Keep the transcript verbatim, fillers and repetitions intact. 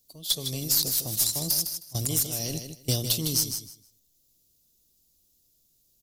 Consommé sauf en France, en Israël et en Tunisie.